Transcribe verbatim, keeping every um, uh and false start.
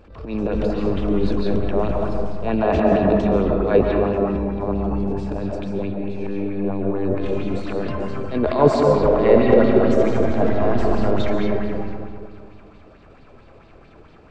cleaned up the screws were taught, and I had to do a white one on the sides to make sure you know where the screws start. And also, I ended up with a